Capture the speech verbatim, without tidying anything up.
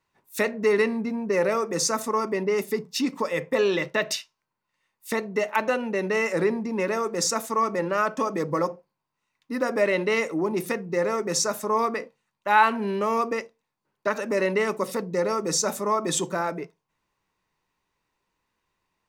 fedde rendinde rewɓe safroɓe nde fecci ko e pelle tati. Fedde adande nde rendini rewɓe safroɓe naatoɓe blok. Ɗiɗaɓere nde woni fedde rewɓe safroɓe ɗannoɓe. Tataɓere nde ko fedde rewɓe safroɓe sukaɓe.